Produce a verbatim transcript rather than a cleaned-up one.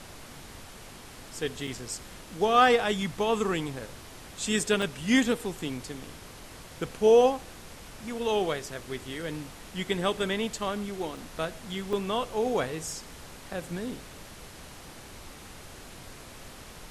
said Jesus. "Why are you bothering her? She has done a beautiful thing to me. The poor you will always have with you, and you can help them any time you want, but you will not always have me."